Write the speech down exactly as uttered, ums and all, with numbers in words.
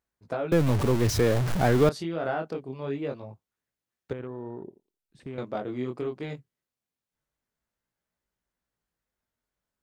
Rentable no creo que sea. Algo así barato que uno diga, no. Pero, sin embargo, yo creo que